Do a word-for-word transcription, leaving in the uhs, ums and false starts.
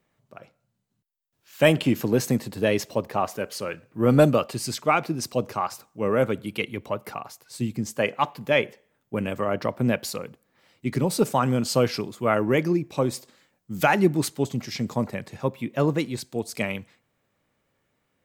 Bye. Thank you for listening to today's podcast episode. Remember to subscribe to this podcast wherever you get your podcast so you can stay up to date whenever I drop an episode. You can also find me on socials where I regularly post valuable sports nutrition content to help you elevate your sports game